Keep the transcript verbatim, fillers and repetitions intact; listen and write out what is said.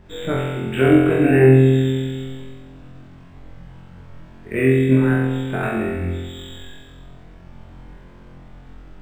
Such drunkenness is my silence.